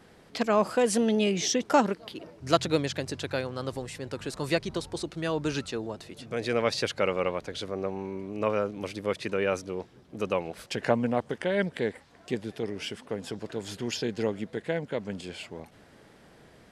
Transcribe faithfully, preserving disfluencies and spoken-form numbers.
Trochę zmniejszy korki. Dlaczego mieszkańcy czekają na nową Świętokrzyską? W jaki to sposób miałoby życie ułatwić? Będzie nowa ścieżka rowerowa, także będą nowe możliwości dojazdu do domów. Czekamy na P K M kę, kiedy to ruszy w końcu, bo to wzdłuż tej drogi P K M ka będzie szła.